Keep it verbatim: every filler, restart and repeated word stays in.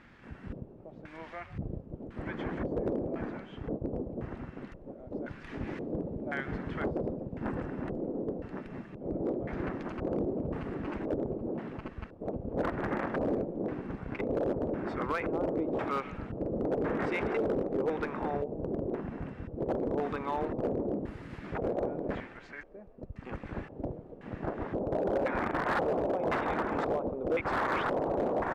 Crossing over the ridge of stabilisers. Now to twist. Okay, so right hand reach for safety. You're holding all. You're holding all. Right hand for safety. Yeah. Fine tuning, just lighten the brakes.